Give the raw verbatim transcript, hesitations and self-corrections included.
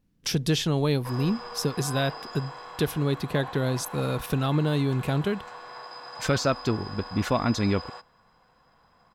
traditional way of lean. So is that a different way to characterize the phenomena you encountered? First up to, but before answering your